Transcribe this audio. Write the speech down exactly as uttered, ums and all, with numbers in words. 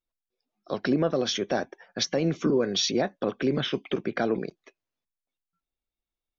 El clima de la ciutat està influenciat pel clima subtropical humit.